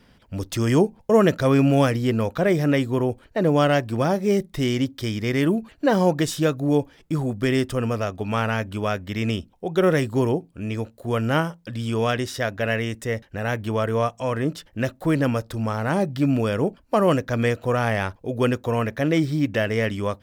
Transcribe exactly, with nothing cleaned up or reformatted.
Muti uyu uroneka wi mwarie no karaihana iguru na ni wa rangi wa gitiri kiirereru na honge ciaguo ihumbiritwo ni mathangu ma rangi wa ngirini. Ungerora iguru ni ukuona riua ricangararite na rangi wario wa orange na kwina matu ma rangi mweru maroneka me kuraya. Uguo ni kuroneka ni ihinda ria riua